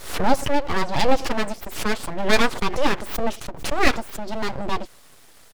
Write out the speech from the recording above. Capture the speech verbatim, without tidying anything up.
flüssig, aber so ähnlich kann man sich das vorstellen. Wie war das bei dir? Hattest du eine Struktur? Hattest du jemanden, der dich